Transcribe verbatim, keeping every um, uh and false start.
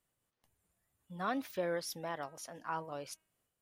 Non-ferrous metals and alloys